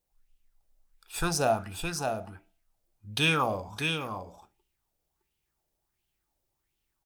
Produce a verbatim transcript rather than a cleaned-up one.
Faisable, faisable. Dehors, dehors.